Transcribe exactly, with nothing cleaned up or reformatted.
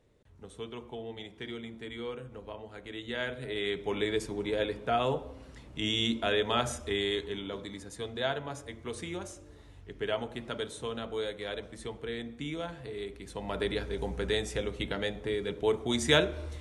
Nosotros como Ministerio del Interior nos vamos a querellar eh, por ley de seguridad del Estado y además eh, en la utilización de armas explosivas. Esperamos que esta persona pueda quedar en prisión preventiva, eh, que son materias de competencia lógicamente del Poder Judicial.